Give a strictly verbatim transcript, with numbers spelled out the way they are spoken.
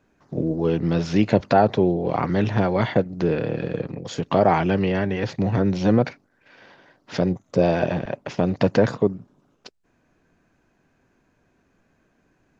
والمزيكا بتاعته عاملها واحد آه، موسيقار عالمي يعني اسمه هانز زيمر. فانت فانت تاخد.